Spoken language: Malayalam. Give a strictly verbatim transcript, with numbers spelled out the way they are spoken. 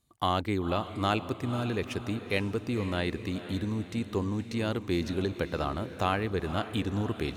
ആകെയുള്ള നാല്പത്തിനാല് ലക്ഷത്തി എൺപത്തിയൊന്നായിരത്തി ഇരുന്നൂറ്റി തൊണ്ണൂറ്റിയാറ് പേജുകളിൽപ്പെട്ടതാണ് താഴെ വരുന്ന ഇരുന്നൂറ് പേജ്.